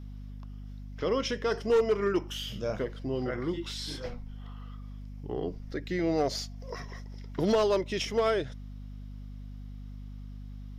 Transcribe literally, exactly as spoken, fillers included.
Короче, как номер люкс. Да. Как номер люкс. Да. Вот такие у нас в Малом Кичмай.